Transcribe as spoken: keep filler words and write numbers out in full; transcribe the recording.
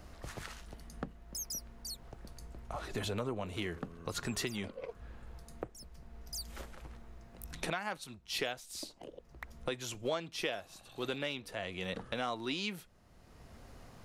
Okay, there's another one here. Let's continue. Can I have some chests? Like just one chest with a name tag in it, and I'll leave?